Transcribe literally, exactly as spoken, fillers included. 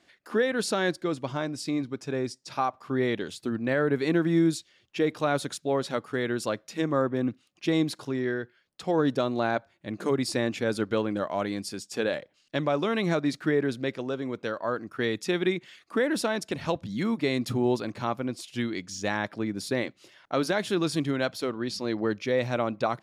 Creator Science goes behind the scenes with today's top creators. Through narrative interviews, Jay Clouse explores how creators like Tim Urban, James Clear, Tori Dunlap, and Cody Sanchez are building their audiences today. And by learning how these creators make a living with their art and creativity, Creator Science can help you gain tools and confidence to do exactly the same. I was actually listening to an episode recently where Jay had on Doctor